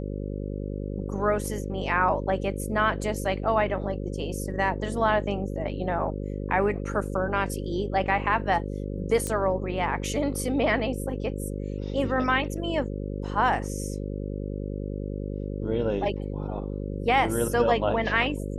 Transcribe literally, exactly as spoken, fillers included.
grosses me out. Like, it's not just like, oh, I don't like the taste of that. There's a lot of things that, you know, I would prefer not to eat. Like, I have a visceral reaction to mayonnaise. Like, it's it reminds me of pus. Really? Like, wow. Yes. Really so like, like when I